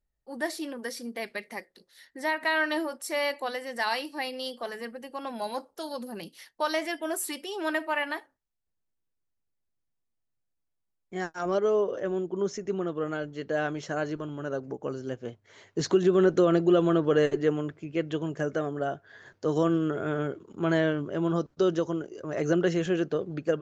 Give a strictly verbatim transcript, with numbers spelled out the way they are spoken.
উদাসীন উদাসীন টাইপের থাকতো, যার কারণে হচ্ছে কলেজে যাওয়াই হয়নি, কলেজের প্রতি কোনো মমত্ব বোধ নেই, কলেজের কোনো স্মৃতিই মনে পড়ে না। হ্যাঁ, আমারও এমন কোনো স্মৃতি মনে পড়ে না যেটা আমি সারা জীবন মনে রাখবো কলেজ লাইফে। স্কুল জীবনে তো অনেকগুলো মনে পড়ে, যেমন ক্রিকেট যখন খেলতাম আমরা তখন আহ, মানে এমন হতো যখন এক্সামটা শেষ হয়ে যেত বিকাল